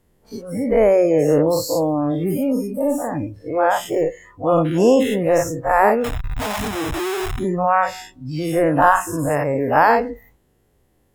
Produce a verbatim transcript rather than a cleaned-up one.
ideias, emoções, vivemos intensamente. Eu acho que o ambiente universitário, se nós desvendássemos a realidade,